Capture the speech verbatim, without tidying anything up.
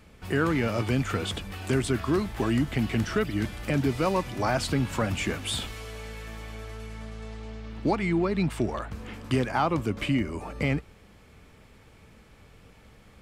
Area of interest. There's a group where you can contribute and develop lasting friendships. What are you waiting for? Get out of the pew and